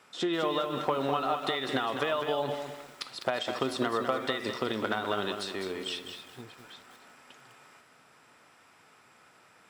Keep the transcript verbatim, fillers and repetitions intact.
Studio eleven point one update is now available. This patch includes a number of updates, including but not limited to H.